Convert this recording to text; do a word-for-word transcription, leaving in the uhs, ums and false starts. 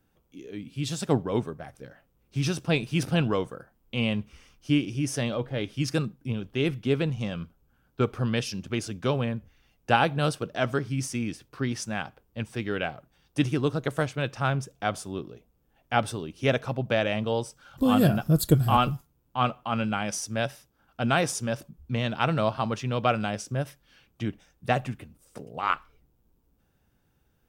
he's just like a rover back there. He's just playing. He's playing rover, and he he's saying, okay, he's gonna, you know, they've given him the permission to basically go in, diagnose whatever he sees pre-snap, and figure it out. Did he look like a freshman at times? Absolutely, absolutely. He had a couple bad angles. Well, on yeah, An- that's gonna happen. on on on Ainias Smith. Ainias Smith, man, I don't know how much you know about Ainias Smith, dude. That dude can fly.